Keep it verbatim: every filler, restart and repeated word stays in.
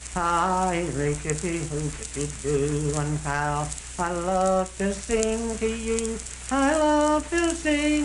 Hi, rickety, rickety, do and how I love to sing to you. I love to sing.